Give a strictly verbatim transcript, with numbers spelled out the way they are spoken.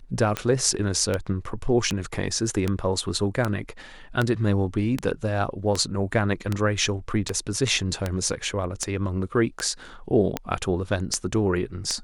Doubtless, in a certain proportion of cases the impulse was organic, and it may well be that there was an organic and racial predisposition to homosexuality among the Greeks, or, at all events, the Dorians.